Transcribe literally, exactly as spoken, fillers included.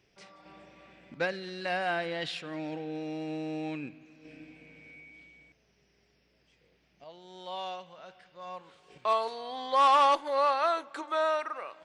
بل لا يشعرون. الله أكبر. الله أكبر.